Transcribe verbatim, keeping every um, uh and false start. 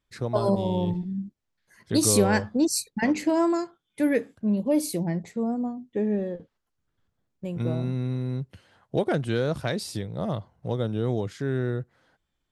车吗？你哦，这你喜欢个你喜欢车吗？就是你会喜欢车吗？就是那个，嗯，我感觉还行啊，我感觉我是。